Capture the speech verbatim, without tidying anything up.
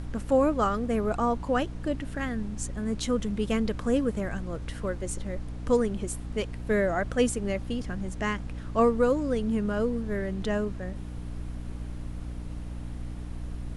Before long they were all quite good friends, and the children began to play with their unlooked-for visitor, pulling his thick fur, or placing their feet on his back, or rolling him over and over.